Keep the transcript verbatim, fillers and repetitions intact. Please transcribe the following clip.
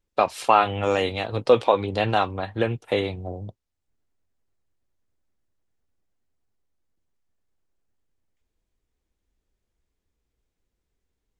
แบบฟังอะไรเงี้ยคุณต้นพอมีแนะนำไหมเรื่องเพลงอะไรเงี้ย